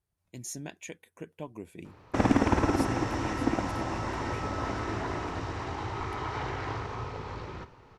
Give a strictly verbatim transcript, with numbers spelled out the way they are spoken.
In symmetric cryptography, the same key is used in encryption and decryption.